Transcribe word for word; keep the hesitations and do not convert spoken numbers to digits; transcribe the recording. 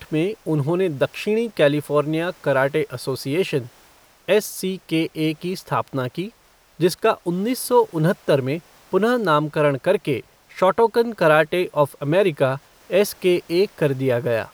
में उन्होंने दक्षिणी California karate association, S C के ए की स्थापना की, जिसका उन्नीस सौ उनहत्तर में पुनः नामकरण करके Shotokan karate of America, S के ए कर दिया गया।